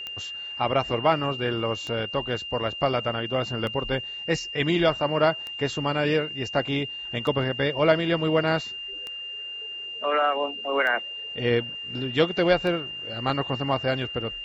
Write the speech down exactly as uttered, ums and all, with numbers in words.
abrazos vanos, de los eh, toques por la espalda tan habituales en el deporte, es Emilio Alzamora, que es su manager y está aquí en Cope G P. Hola Emilio, muy buenas. Hola, muy buenas. Eh, yo que te voy a hacer, además nos conocemos hace años, pero